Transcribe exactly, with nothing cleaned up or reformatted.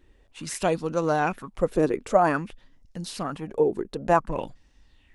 She stifled a laugh of prophetic triumph and sauntered over to Beppo.